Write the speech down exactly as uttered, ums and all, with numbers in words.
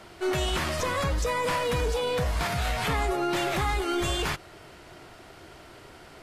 你眨眨的眼睛，